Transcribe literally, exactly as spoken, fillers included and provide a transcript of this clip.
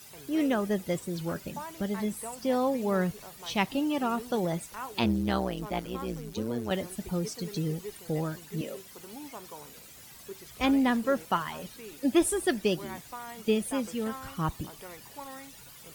you know that this is working, but it is still worth checking it off the list and knowing that it is doing what it's supposed to do for you. And number five, this is a biggie. This is your copy.